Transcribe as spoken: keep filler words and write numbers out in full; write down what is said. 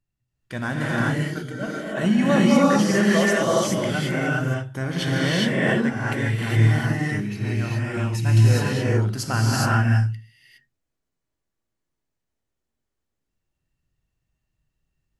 كان عندي كان عندي حته كده. ايوه بالظبط، مش في نت اصلا، مش في الكلام ده. انت يا باشا شغال عندك كائنات ال- اسمها كلاو، لو تسمع عنها.